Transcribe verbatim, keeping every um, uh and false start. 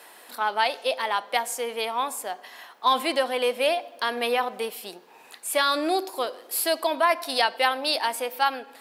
travail et à la persévérance en vue de relever un meilleur défi. C'est en outre ce combat qui a permis à ces femmes